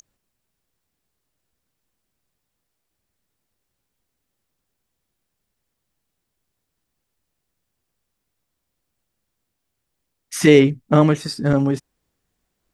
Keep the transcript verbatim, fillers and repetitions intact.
Sei, amo esse, amo